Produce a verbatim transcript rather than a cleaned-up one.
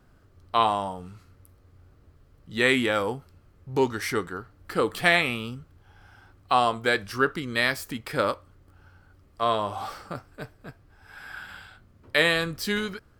um, yayo, booger sugar, cocaine, um, that drippy, nasty cup, uh, and to the,